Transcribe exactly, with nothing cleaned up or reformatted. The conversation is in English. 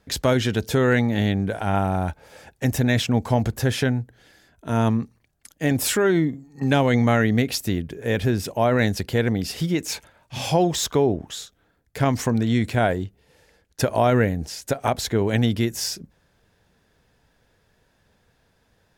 exposure to touring and uh, international competition. Um, and through knowing Murray Mexted at his I RANS academies, he gets whole schools come from the U K to I RANS to upskill, and he gets